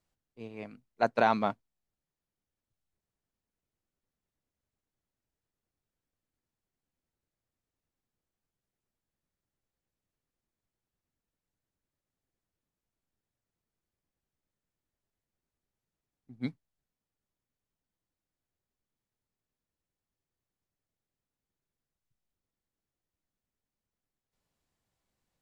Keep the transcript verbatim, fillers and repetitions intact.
eh, la trama. Ujú.